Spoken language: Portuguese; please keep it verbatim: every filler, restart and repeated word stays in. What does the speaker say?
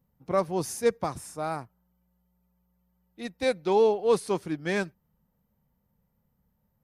para você passar e ter dor ou sofrimento,